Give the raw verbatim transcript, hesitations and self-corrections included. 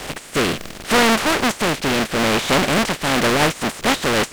C. For important safety information and to find a licensed specialist,